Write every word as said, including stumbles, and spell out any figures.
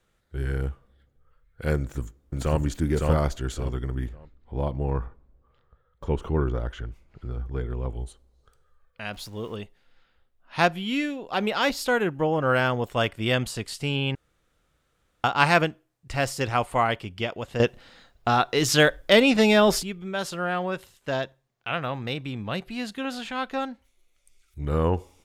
Yeah, and the zombies do get Zom- faster, so they're going to be a lot more close quarters action in the later levels. Absolutely. Have you, I mean, I started rolling around with like the M sixteen. I haven't tested how far I could get with it. Uh, is there anything else you've been messing around with that, I don't know, maybe might be as good as a shotgun? No.